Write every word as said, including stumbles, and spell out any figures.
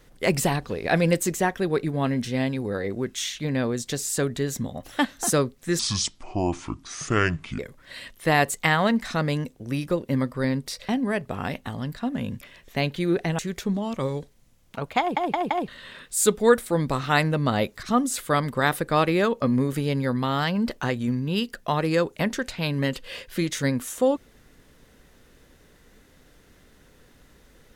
Exactly. I mean, it's exactly what you want in January, which, you know, is just so dismal. So this, this is perfect. Thank you. That's Alan Cumming, Legal Immigrant, and read by Alan Cumming. Thank you, and to tomorrow. Okay. Hey, hey, hey. Support from Behind the Mic comes from Graphic Audio, A Movie in Your Mind, a unique audio entertainment featuring full